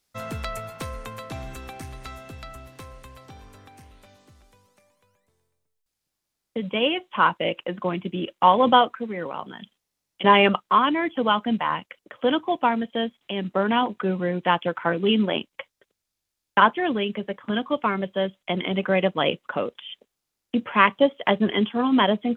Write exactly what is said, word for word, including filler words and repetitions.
Today's topic is going to be all about career wellness, and I am honored to welcome back clinical pharmacist and burnout guru, Doctor Carlene Link. Doctor Link is a clinical pharmacist and integrative life coach. She practiced as an internal medicine